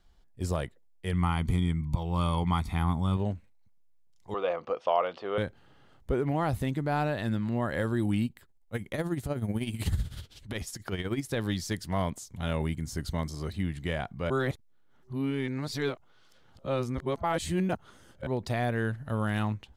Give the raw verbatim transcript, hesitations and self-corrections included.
is like, in my opinion, below my talent level, or they haven't put thought into it. But the more I think about it, and the more every week, like every fucking week, basically, at least every six months. I know a week and six months is a huge gap, but we'll tatter around.